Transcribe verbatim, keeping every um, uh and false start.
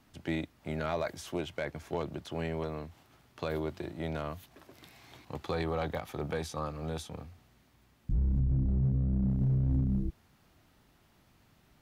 beat. You know, I like to switch back and forth between with them, play with it, you know. I'll play what I got for the bass line on this one.